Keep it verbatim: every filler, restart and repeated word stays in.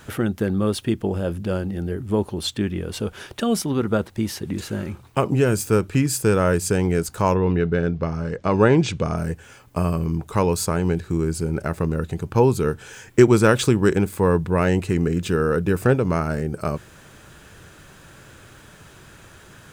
different than most people have done in their vocal studio. So tell us a little bit about the piece that you sang. Um, yes, the piece that I sang is called Romeo Band, by, arranged by um, Carlos Simon, who is an Afro-American composer. It was actually written for Brian K. Major, a dear friend of mine. Uh,